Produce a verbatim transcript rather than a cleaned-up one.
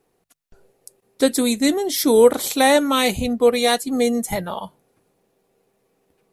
Dydw i ddim yn siŵr lle mae hi'n bwriadu mynd heno.